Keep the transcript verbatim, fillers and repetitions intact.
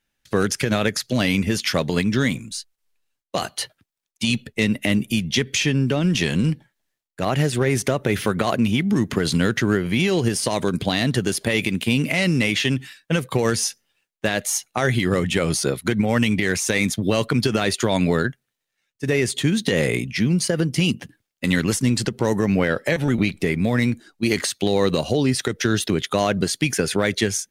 Experts cannot explain his troubling dreams. But deep in an Egyptian dungeon, God has raised up a forgotten Hebrew prisoner to reveal his sovereign plan to this pagan king and nation. And of course, that's our hero, Joseph. Good morning, dear saints. Welcome to Thy Strong Word. Today is Tuesday, June seventeenth, and you're listening to the program where every weekday morning we explore the Holy Scriptures through which God bespeaks us righteous